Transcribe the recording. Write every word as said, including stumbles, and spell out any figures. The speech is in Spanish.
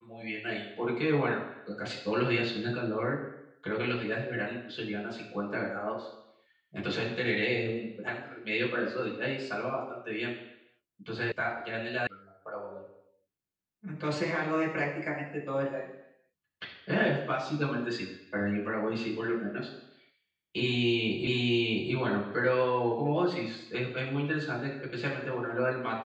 Muy bien ahí, porque bueno, casi todos los días son de calor, creo que los días de verano incluso llegan a cincuenta grados, entonces el tereré es un gran remedio para esos días y salva bastante bien. Entonces está ya en el A D N, ¿verdad? Paraguayo. Entonces, algo de prácticamente todo el año. Eh, básicamente sí, para ir a Paraguay sí por lo menos. Y, y, y bueno, pero como vos decís, es, es muy interesante, especialmente bueno, lo del mate.